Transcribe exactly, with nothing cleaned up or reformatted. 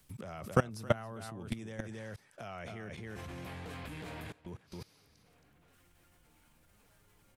uh, friends of ours who will be there, uh, here, here.